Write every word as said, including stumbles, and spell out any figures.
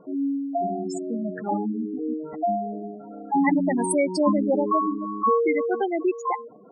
父の顔を見て、あなたの成長が喜び、知ることができた。